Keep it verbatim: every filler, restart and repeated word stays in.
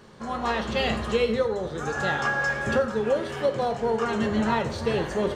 One last chance. Jay Hill rolls into town. Turns the worst football program in the United States.